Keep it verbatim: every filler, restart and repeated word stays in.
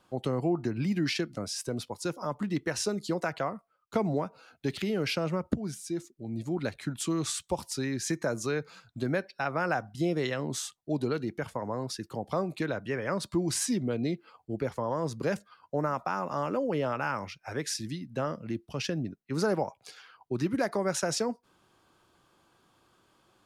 ont un rôle de leadership dans le système sportif, en plus des personnes qui ont à cœur, comme moi, de créer un changement positif au niveau de la culture sportive, c'est-à-dire de mettre avant la bienveillance au-delà des performances et de comprendre que la bienveillance peut aussi mener aux performances. Bref, on en parle en long et en large avec Sylvie dans les prochaines minutes. Et vous allez voir, au début de la conversation,